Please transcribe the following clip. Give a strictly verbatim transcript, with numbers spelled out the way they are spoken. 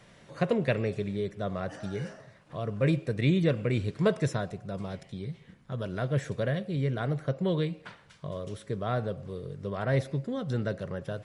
ख़त्म करने के लिए इक़दाम किए और बड़ी तदरीज और बड़ी हिकमत के साथ इक़दाम किए। अब अल्लाह का शुक्र है कि ये लानत ख़त्म हो गई और उसके बाद अब दोबारा इसको क्यों आप ज़िंदा करना चाहते हैं?